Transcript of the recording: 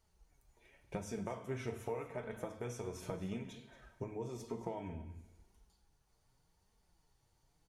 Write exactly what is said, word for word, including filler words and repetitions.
Das simbabwische Volk hat etwas Besseres verdient und muss es bekommen.